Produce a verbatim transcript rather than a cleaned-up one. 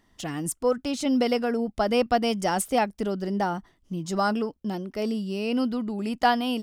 Transportation ಬೆಲೆಗಳು ಪದೇ ಪದೇ ಜಾಸ್ತಿ ಆಗ್ತಿರೋದ್ರಿಂದ ನಿಜ್ವಾಗ್ಲೂ ನನ್ಕೈಲಿ ಏನೂ ದುಡ್ಡ್ ಉಳೀತಾನೇ ಇಲ್ಲ.